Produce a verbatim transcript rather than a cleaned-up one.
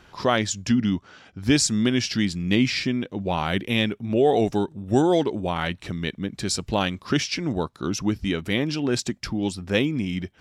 Christ due to this ministry's nationwide and, moreover, worldwide commitment to supplying Christian workers with the evangelistic tools they need